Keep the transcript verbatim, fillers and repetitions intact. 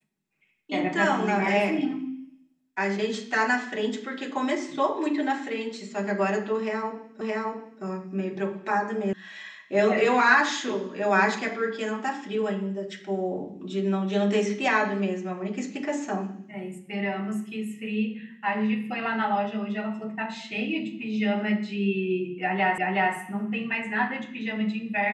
Era pra ser Então, na é, menorzinho. a gente tá na frente porque começou muito na frente, só que agora eu tô real, real, ó, meio preocupada mesmo. Eu, É, eu acho, eu acho que é porque não tá frio ainda, tipo, de não, de não ter esfriado mesmo, é a única explicação. é, esperamos que esfrie. A Gi foi lá na loja hoje, ela falou que tá cheia de pijama de. Aliás, aliás, não tem mais nada de pijama de inverno.